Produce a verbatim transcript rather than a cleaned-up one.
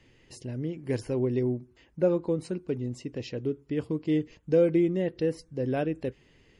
اسلامي ګرځولې وو. دغه کونسل په جنسي تشدد پیښو کې د ډي ان اے ټیسټ د لارې